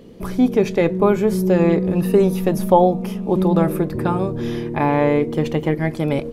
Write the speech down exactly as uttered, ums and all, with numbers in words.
J'ai compris que j'étais pas juste une fille qui fait du folk autour d'un feu de camp, euh, que j'étais quelqu'un qui aimait